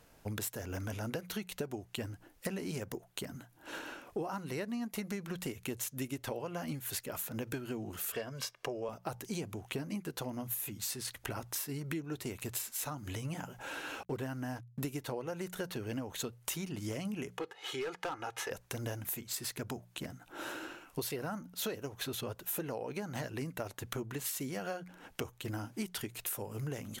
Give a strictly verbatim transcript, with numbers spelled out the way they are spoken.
De beställer mellan den tryckta boken eller e-boken. Och anledningen till bibliotekets digitala införskaffande beror främst på att e-boken inte tar någon fysisk plats i bibliotekets samlingar. Och den digitala litteraturen är också tillgänglig på ett helt annat sätt än den fysiska boken. Och sedan så är det också så att förlagen heller inte alltid publicerar böckerna i tryckt form längre.